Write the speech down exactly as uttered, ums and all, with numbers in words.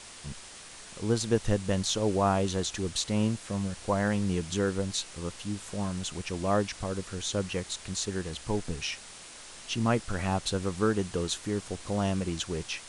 Elizabeth had been so wise as to abstain from requiring the observance of a few forms which a large part of her subjects considered as popish. She might perhaps have averted those fearful calamities which,